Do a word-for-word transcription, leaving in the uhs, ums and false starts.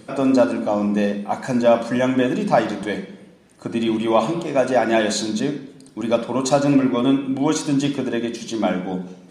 갔던 자들 가운데 악한 자와 불량배들이 다 이르되 그들이 우리와 함께 가지 아니하였은즉 우리가 도로 찾은 물건은 무엇이든지 그들에게 주지 말고